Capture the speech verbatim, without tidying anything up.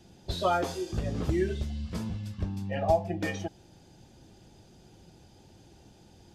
Sizes and use and all conditions.